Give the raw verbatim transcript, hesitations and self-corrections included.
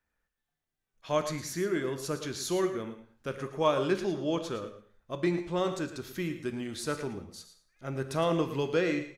Hearty cereals such as sorghum that require little water are being planted to feed the new settlements, and the town of Lobey